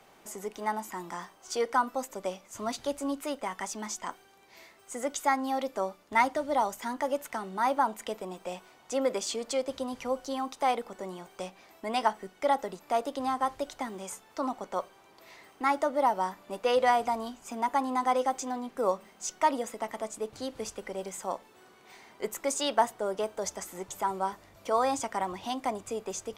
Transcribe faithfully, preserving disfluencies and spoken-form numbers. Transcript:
鈴木奈々さんが「週刊ポスト」でその秘訣について明かしました。鈴木さんによると、ナイトブラをさんかげつかん毎晩つけて寝て、ジムで集中的に胸筋を鍛えることによって胸がふっくらと立体的に上がってきたんですとのこと。ナイトブラは寝ている間に背中に流れがちの肉をしっかり寄せた形でキープしてくれるそう。美しいバストをゲットした鈴木さんは、共演者からも変化について指摘